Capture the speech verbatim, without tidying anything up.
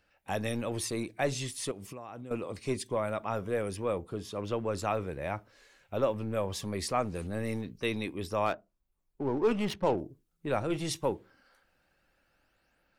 And then obviously, as you sort of like, I knew a lot of kids growing up over there as well, because I was always over there. A lot of them knew I was from East London, and then, then it was like, well, who do you support? You know, who do you support?